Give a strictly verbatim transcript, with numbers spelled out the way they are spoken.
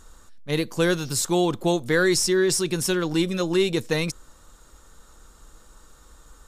made it clear that the school would, quote, very seriously consider leaving the league if things